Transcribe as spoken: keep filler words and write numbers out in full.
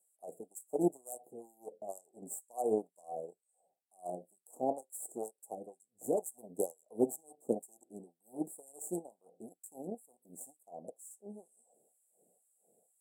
I think it's pretty directly uh, inspired by uh, the comic strip titled Judgment Day, originally printed in Weird Fantasy number eighteen from E C Comics. Mm-hmm.